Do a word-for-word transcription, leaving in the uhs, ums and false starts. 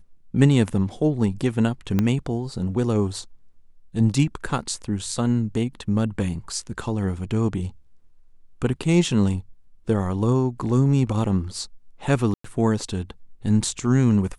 many of them wholly given up to maples and willows, and deep cuts through sun-baked mud banks the color of adobe. But occasionally there are low, gloomy bottoms, heavily forested and strewn with